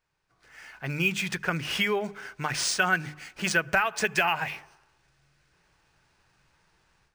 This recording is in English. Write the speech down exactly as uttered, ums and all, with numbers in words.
I need you to come heal my son. He's about to die.